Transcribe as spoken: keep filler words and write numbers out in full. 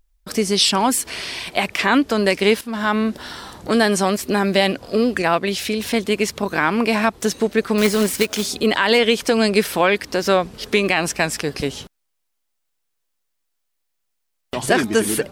diese Chance erkannt und ergriffen haben. Und ansonsten haben wir ein unglaublich vielfältiges Programm gehabt. Das Publikum ist uns wirklich in alle Richtungen gefolgt. Also ich bin ganz, ganz glücklich. Ich sage, das